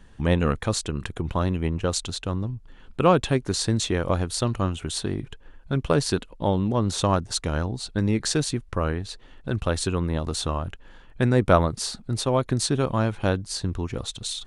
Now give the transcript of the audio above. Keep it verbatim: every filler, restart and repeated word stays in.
Men are accustomed to complain of injustice done them, but I take the censure I have sometimes received, and place it on one side the scales, and the excessive praise, and place it on the other side, and they balance, and so I consider I have had simple justice.